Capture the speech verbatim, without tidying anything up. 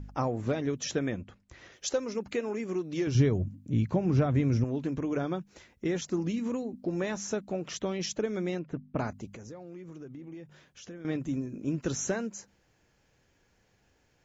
ao Velho Testamento. Estamos no pequeno livro de Ageu e, como já vimos no último programa, este livro começa com questões extremamente práticas. É um livro da Bíblia extremamente interessante